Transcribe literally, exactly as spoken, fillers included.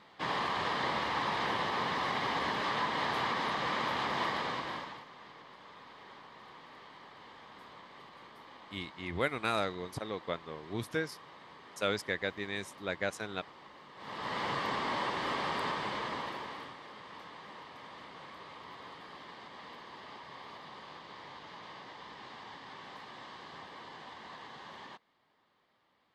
Y, y bueno, nada, Gonzalo, cuando gustes, sabes que acá tienes la casa en la...